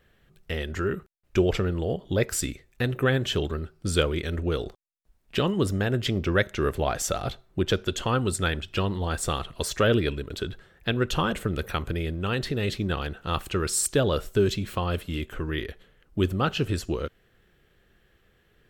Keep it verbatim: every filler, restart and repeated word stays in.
Andrew, daughter-in-law Lexi, and grandchildren Zoe and Will. John was managing director of Lysaght, which at the time was named John Lysaght Australia Limited, and retired from the company in nineteen eighty-nine after a stellar thirty-five year career, with much of his work